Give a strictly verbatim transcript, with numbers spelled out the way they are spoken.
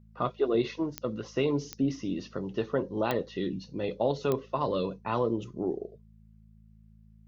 Populations of the same species from different latitudes may also follow Allen's rule.